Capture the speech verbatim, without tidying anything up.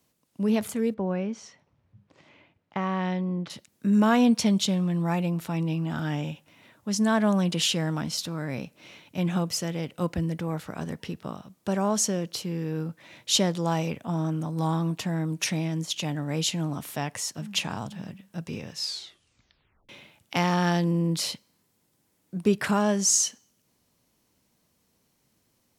We have three boys. And my intention when writing Finding Nye was not only to share my story in hopes that it opened the door for other people, but also to shed light on the long-term transgenerational effects of childhood abuse. And because